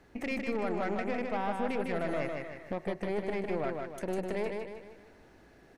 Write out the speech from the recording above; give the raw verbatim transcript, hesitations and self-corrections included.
three two one പണ്ടൊക്കെ password use ചെയ്യണം അല്ലേ? Okay three three to one three three